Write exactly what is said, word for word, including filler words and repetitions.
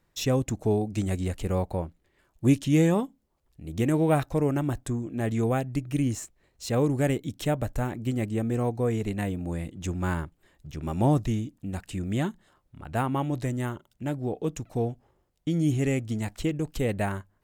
cia utuko nginyagia kiroko. Wiki iyo ningĩ nĩ gũgakorwo na matu na riũa degrees cia ũrugarĩ ikiambata nginyagia mĩrongo ĩrĩ na ĩmwe Jumaa. Jumamothi na Kiumia mathaa ma mũthenya naguo utuko inyihĩre nginya kĩndũ kenda